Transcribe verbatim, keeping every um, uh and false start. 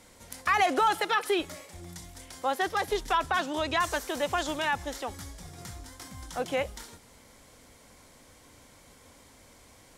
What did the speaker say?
Allez, go, c'est parti. Bon, cette fois-ci, je parle pas, je vous regarde parce que des fois, je vous mets la pression. OK.